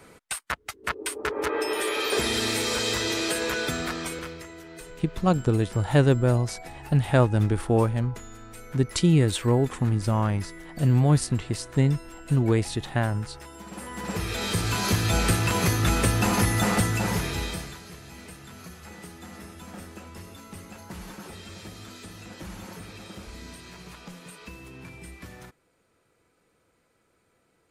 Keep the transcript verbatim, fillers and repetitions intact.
He plucked the little heather bells and held them before him. The tears rolled from his eyes and moistened his thin and wasted hands.